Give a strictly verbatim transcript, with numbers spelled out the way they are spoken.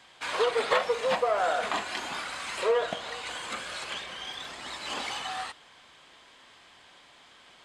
Super, super, super. Clear.